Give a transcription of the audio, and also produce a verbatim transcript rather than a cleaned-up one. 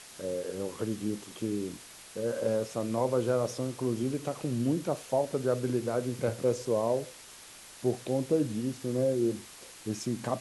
Eu acredito que é- essa nova geração, inclusive, está com muita falta de habilidade interpessoal por conta disso, né? E esse